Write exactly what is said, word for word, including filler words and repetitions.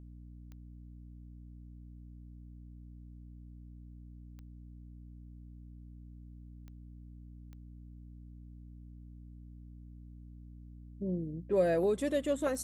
嗯，对，我觉得就算是